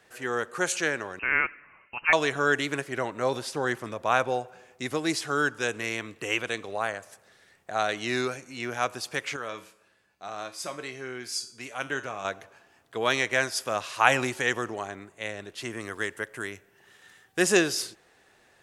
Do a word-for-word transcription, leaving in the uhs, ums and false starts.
If you're a Christian or you've probably heard, even if you don't know the story from the Bible, you've at least heard the name David and Goliath. Uh, you you have this picture of uh, somebody who's the underdog going against the highly favored one and achieving a great victory. This is